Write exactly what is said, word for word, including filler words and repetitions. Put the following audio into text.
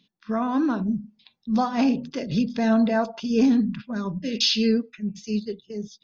Brahman lied that he found out the end, while Vishu conceded his